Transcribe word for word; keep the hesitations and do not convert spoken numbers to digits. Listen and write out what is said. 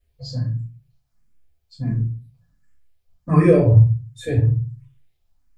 Sì, sì. No, io, sì.